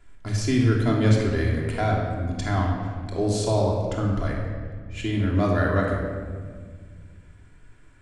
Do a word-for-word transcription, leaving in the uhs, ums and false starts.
I seed her come yesterday in a cab from the town to Old Saul at the turnpike. She and her mother, I reckon.